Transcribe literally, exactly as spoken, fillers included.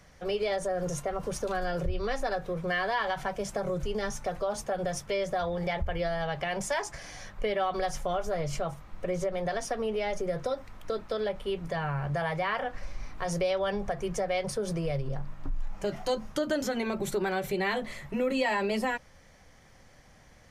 famílies ens estem acostumant als ritmes de la tornada, a agafar aquestes rutines que costen després d'un llarg període de vacances, però amb l'esforç d'això, precisament de les famílies i de tot, tot, tot l'equip de, de la llar, es veuen petits avenços dia a dia. Tot, tot, tot ens anem acostumant al final. Núria, més a...